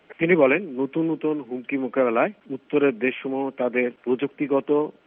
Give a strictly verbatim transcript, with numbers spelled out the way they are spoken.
তিনি বলেন নতুন নতুন হুমকি মোকাবেলায় উত্তরের দেশসমূহ তাদের প্রযুক্তিগত